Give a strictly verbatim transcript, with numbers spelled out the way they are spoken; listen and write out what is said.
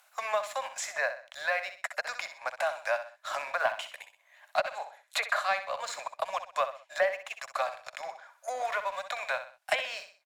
ꯃꯐꯝ ꯑꯁꯤꯗ ꯂꯥꯏꯔꯤꯛ ꯑꯗꯨꯒꯤ ꯃꯇꯥꯡꯗ ꯍꯪꯕ ꯂꯥꯛꯈꯤꯕꯅꯤ, ꯑꯗꯨꯕꯨ ꯆꯦꯛꯈꯥꯏꯕ ꯑꯃꯁꯨꯡ ꯑꯃꯣꯠꯄ ꯂꯥꯏꯔꯤꯛꯀꯤ ꯗꯨꯀꯥꯟ ꯑꯗꯨ ꯎꯔꯕ ꯃꯇꯨꯡꯗ ꯑꯩ